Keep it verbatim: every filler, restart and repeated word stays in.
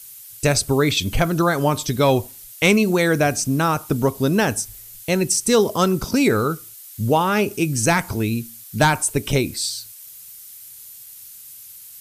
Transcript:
desperation. Kevin Durant wants to go anywhere that's not the Brooklyn Nets. And it's still unclear why exactly that's the case.